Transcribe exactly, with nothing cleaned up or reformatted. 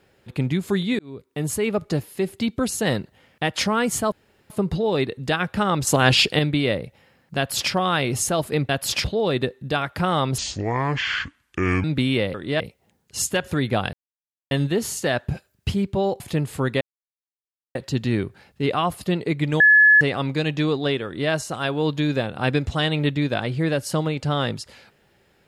it can do for you and save up to fifty percent at tryselfemployed.com slash MBA. That's tryselfemployed.com slash MBA. Yeah. Step three, guys. And this step, people often forget to do. They often ignore, say, I'm going to do it later. Yes, I will do that. I've been planning to do that. I hear that so many times.